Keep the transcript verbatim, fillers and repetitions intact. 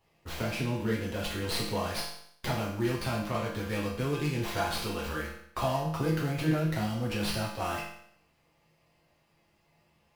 Professional-grade industrial supplies. Count on real-time product availability and fast delivery. Call click ranger dot com or just stop by.